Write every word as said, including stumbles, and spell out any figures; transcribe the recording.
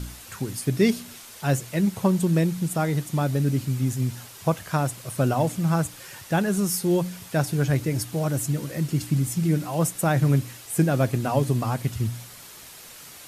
Tools. Für dich als Endkonsumenten, sage ich jetzt mal, wenn du dich in diesem Podcast verlaufen hast, dann ist es so, dass du wahrscheinlich denkst, boah, das sind ja unendlich viele Siegel und Auszeichnungen, sind aber genauso Marketing